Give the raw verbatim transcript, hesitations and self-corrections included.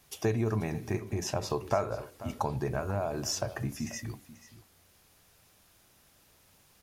Posteriormente es azotada y condenada al sacrificio.